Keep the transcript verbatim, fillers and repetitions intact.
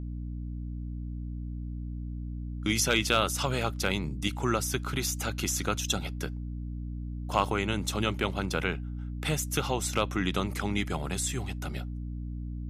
의사이자 사회학자인 니콜라스 크리스타키스가 주장했듯 과거에는 전염병 환자를 패스트하우스라 불리던 격리병원에 수용했다며